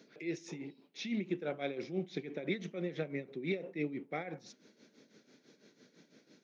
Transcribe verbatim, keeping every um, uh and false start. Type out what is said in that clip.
esse time que trabalha junto, Secretaria de Planejamento e a T U e Pardes,